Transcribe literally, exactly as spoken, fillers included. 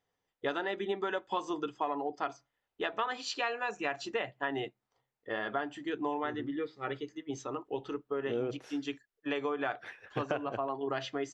Ya da ne bileyim böyle puzzle'dır falan o tarz. Ya bana hiç gelmez gerçi de. Hani e, ben çünkü normalde biliyorsun hareketli bir insanım. Oturup böyle evet. incik incik Lego'yla puzzle'la falan uğraşmayı